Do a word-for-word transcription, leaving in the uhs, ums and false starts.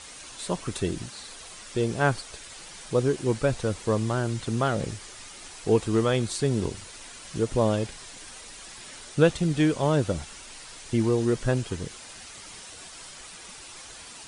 Socrates, being asked whether it were better for a man to marry or to remain single, replied, "Let him do either, he will repent of it."